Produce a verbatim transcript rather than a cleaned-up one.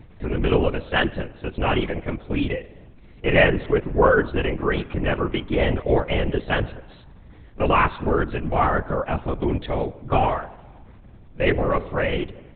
to the middle of a sentence that's not even completed. It ends with words that in Greek can never begin or end a sentence. The last words in Mark are ephebunto gar. They were afraid.